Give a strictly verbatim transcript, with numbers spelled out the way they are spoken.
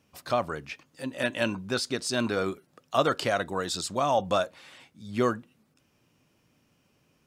coverage. And, and, and this gets into other categories as well, but you're